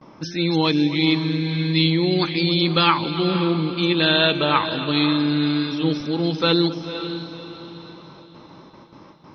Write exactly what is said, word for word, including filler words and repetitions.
والجن يوحي بعضهم إلى بعض زخرف القول